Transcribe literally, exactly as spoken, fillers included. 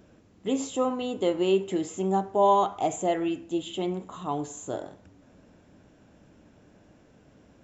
please show me the way to Singapore Accreditation Council